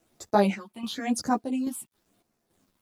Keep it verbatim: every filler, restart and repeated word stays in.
by health insurance companies.